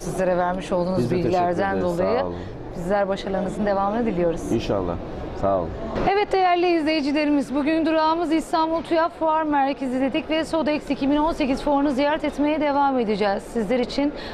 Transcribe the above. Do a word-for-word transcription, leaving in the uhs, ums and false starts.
Sizlere vermiş olduğunuz bilgilerden dolayı bizler başarılarınızın devamını diliyoruz. İnşallah. Sağ olun. Evet değerli izleyicilerimiz, bugün durağımız İstanbul TÜYAP Fuar Merkezi dedik ve Sodex iki bin on sekiz fuarını ziyaret etmeye devam edeceğiz. Sizler için